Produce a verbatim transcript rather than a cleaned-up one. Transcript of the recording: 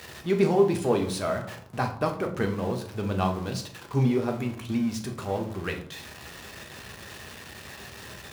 You behold before you, sir, that Doctor Primrose, the monogamist, whom you have been pleased to call great.